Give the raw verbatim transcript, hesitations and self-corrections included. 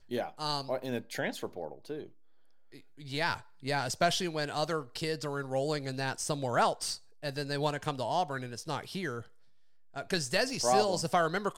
Yeah, um, in a transfer portal too. Yeah, yeah, especially when other kids are enrolling in that somewhere else, and then they want to come to Auburn and it's not here. Because uh, Desi Sills, if I remember